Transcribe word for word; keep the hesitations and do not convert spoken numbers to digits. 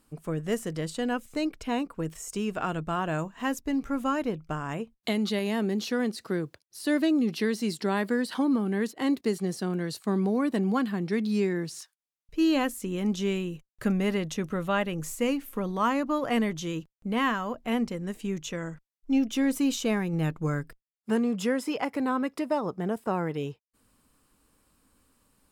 For this edition of Think Tank with Steve Adubato has been provided by N J M Insurance Group, serving New Jersey's drivers, homeowners, and business owners for more than one hundred years. P S E and G, committed to providing safe, reliable energy now and in the future. New Jersey Sharing Network, the New Jersey Economic Development Authority.